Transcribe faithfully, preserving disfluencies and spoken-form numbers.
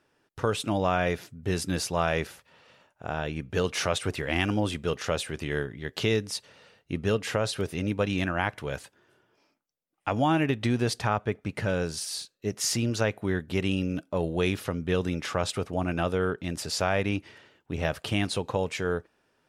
personal life, business life. Uh, you build trust with your animals. You build trust with your, your kids. You build trust with anybody you interact with. I wanted to do this topic because it seems like we're getting away from building trust with one another in society. We have cancel culture.